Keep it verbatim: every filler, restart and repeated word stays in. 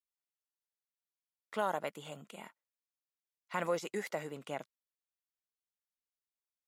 Klaara veti henkeä. Hän voisi yhtä hyvin kertoa.